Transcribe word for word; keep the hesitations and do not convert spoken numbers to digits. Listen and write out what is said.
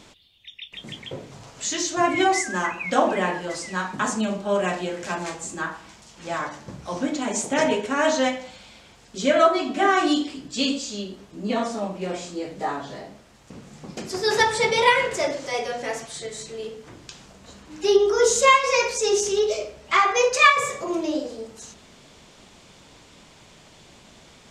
Przyszła wiosna, dobra wiosna, a z nią pora wielkanocna. Jak obyczaj stary każe, zielony gajik dzieci niosą wiośnie w darze. Co to za przebierańce tutaj do nas przyszli? Dyngusiarze przyszli, aby czas umylić.